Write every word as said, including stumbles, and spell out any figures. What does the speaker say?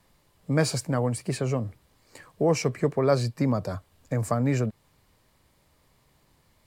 μέσα στην αγωνιστική σεζόν. Όσο πιο πολλά ζητήματα εμφανίζονται